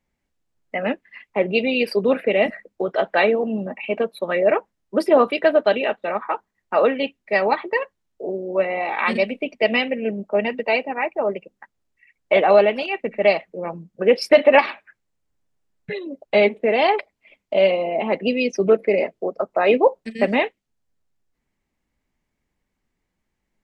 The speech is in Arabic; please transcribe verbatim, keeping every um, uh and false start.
تمام. هتجيبي صدور فراخ وتقطعيهم حتت صغيره. بصي هو في كذا طريقه بصراحه، هقول لك واحده وعجبتك تمام المكونات بتاعتها معاكي اقول لك. الاولانيه في الفراخ، ما جبتش سيره اللحم. الفراخ، آه، هتجيبي صدور فراخ وتقطعيهم. مم. تمام.